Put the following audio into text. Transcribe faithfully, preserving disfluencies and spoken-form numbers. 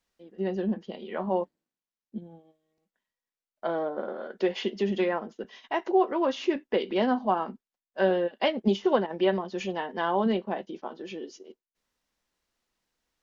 那个就是很便宜，然后嗯呃对是就是这个样子。哎，不过如果去北边的话，呃哎你去过南边吗？就是南南欧那块地方，就是